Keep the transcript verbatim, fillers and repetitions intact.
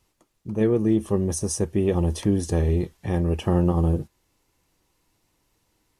They would leave for Mississippi on a Tuesday and return on a